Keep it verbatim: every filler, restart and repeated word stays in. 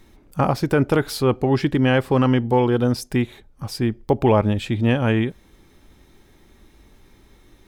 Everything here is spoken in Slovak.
A asi ten trh s použitými iPhonami bol jeden z tých asi populárnejších, nie? Aj